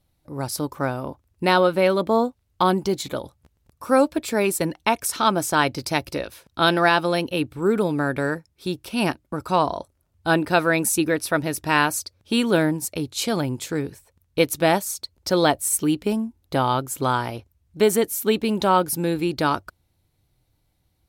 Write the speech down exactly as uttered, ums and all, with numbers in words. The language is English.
Russell Crowe. Now available on digital. Crowe portrays an ex-homicide detective, unraveling a brutal murder he can't recall. Uncovering secrets from his past, he learns a chilling truth. It's best to let sleeping dogs lie. Visit sleeping dogs movie dot com.